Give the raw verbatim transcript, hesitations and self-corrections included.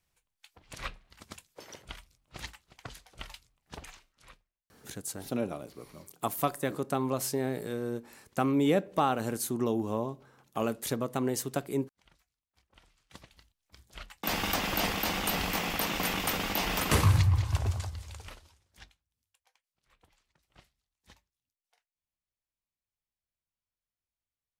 Přece. Se nedá nezbloknout. A fakt jako tam vlastně, tam je pár herců dlouho, ale třeba tam nejsou tak in...